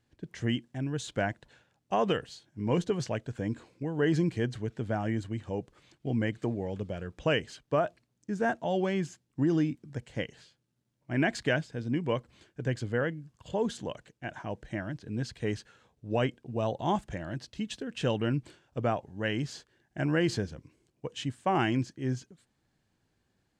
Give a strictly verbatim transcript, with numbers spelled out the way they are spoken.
to treat and respect others. And most of us like to think we're raising kids with the values we hope will make the world a better place. But is that always really the case? My next guest has a new book that takes a very close look at how parents, in this case, white, well-off parents, teach their children about race and racism. What she finds is